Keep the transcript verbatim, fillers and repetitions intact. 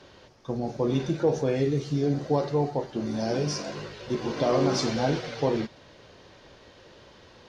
Como político fue elegido en cuatro oportunidades diputado nacional por el